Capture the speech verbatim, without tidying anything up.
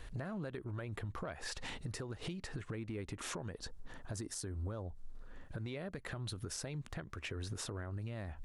Now let it remain compressed until the heat has radiated from it, as it soon will, and the air becomes of the same temperature as the surrounding air.